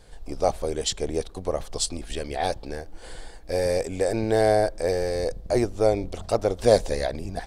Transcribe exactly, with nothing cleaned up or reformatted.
إضافة إلى إشكاليات كبرى في تصنيف جامعاتنا، لأن أيضا بالقدر ذاته يعني نحن